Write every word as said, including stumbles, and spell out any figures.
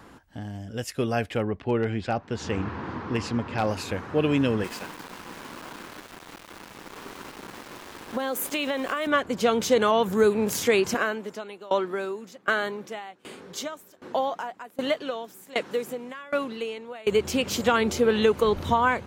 Uh, let's go live to our reporter who's at the scene, Lisa McAllister. What do we know, Lisa? Well, Stephen, I'm at the junction of Roden Street and the Donegal Road, and uh, just all, uh, at a little off slip, there's a narrow laneway that takes you down to a local park.